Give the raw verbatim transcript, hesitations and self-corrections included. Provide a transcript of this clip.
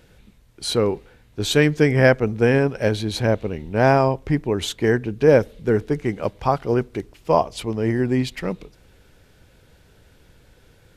So the same thing happened then as is happening now. People are scared to death. They're thinking apocalyptic thoughts when they hear these trumpets.